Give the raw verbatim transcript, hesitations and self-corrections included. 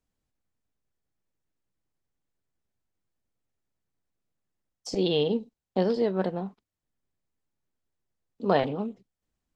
Sí, eso sí es verdad. Bueno.